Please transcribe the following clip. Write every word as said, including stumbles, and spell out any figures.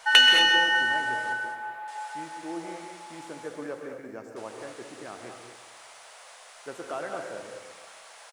त्यांच्याबद्दल मी पुन्हा एकदा सांगतो की तोही ती संख्या थोडी आपल्या इकडे जास्त वाटते आणि त्याची ते आहे. त्याचं कारण असं आहे